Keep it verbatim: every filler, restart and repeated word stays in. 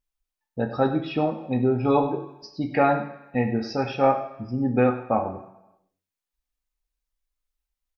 La traduction est de Jörg Stickan et de Sascha Zilberfarb.